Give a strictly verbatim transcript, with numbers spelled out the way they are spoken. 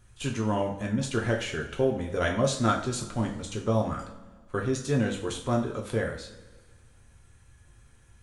Mister Jerome and Mister Heckscher told me that I must not disappoint Mister Belmont, for his dinners were splendid affairs.